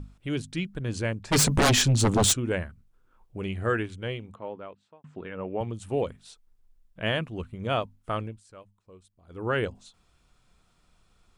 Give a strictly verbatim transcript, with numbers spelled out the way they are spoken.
He was deep in his anticipations of the Sudan when he heard his name called out softly in a woman's voice, and, looking up, found himself close by the rails.